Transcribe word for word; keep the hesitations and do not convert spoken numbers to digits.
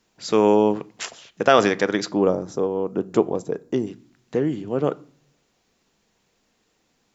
So that time I was in a Catholic school lah. So the joke was that, eh, Terry, why not